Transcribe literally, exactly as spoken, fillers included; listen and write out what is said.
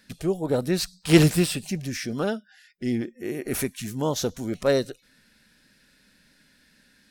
tu peux regarder ce, quel était ce type de chemin, et, et effectivement, ça pouvait pas être